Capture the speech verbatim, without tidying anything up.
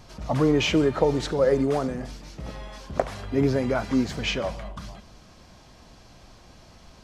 I bring the shoe that Kobe scored eighty-one in. Niggas ain't got these for sure.